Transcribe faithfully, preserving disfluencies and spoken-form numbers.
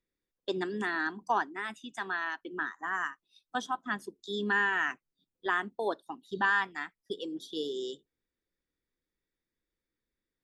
เป็นน้ำน้ำก่อนหน้าที่จะมาเป็นหม่าล่าก็ชอบทานสุกี้มากร้านโปรดของที่บ้านนะคือ เอ็ม เค